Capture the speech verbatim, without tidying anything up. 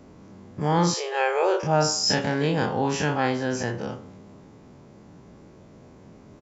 Mount Sinai Road Tuas Second Link and Ocean Visitor Centre